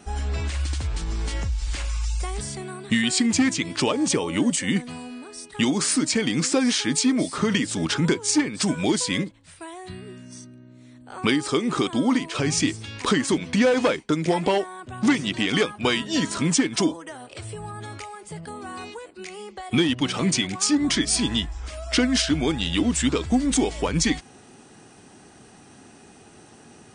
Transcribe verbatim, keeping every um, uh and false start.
与星街景转角邮局，由四千零三十积木颗粒组成的建筑模型，每层可独立拆卸，配送 D I Y 灯光包，为你点亮每一层建筑。内部场景精致细腻，真实模拟邮局的工作环境。